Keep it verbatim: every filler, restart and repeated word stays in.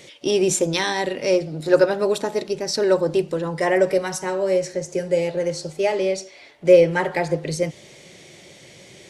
y diseñar. Eh, lo que más me gusta hacer quizás son logotipos, aunque ahora lo que más hago es gestión de redes sociales, de marcas, de presencia.